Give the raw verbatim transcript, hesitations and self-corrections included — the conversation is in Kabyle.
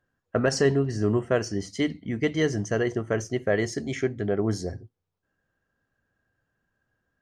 Amasay n ugezdu n ufares deg Stil yugi ad yazen tarrayt n ufares-nni iferrisen icudden ar wuzzal.